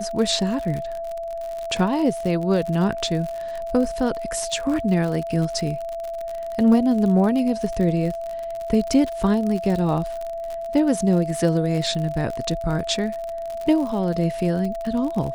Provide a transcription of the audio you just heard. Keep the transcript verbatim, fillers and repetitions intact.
were shattered. Try as they would not to, both felt extraordinarily guilty, and when on the morning of the thirtieth they did finally get off, there was no exhilaration about the departure, no holiday feeling at all.